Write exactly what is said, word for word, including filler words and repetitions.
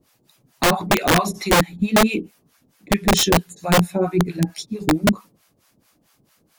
Auch die Austin Healey typische zweifarbige Lackierung